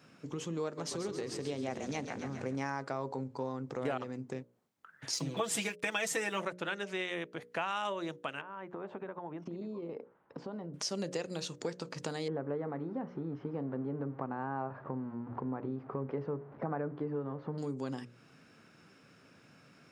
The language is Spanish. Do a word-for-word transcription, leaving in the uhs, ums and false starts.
Incluso un lugar más seguro te sería ya Reñaca, ¿no? Reñaca o Concón, probablemente. Sí. Concón sigue el tema ese de los restaurantes de pescado y empanadas y todo eso que era como bien típico. Sí, eh, son, en, son eternos esos puestos que están ahí en la playa amarilla, sí, siguen vendiendo empanadas con, con marisco, queso, camarón, queso, ¿no? Son muy buenas.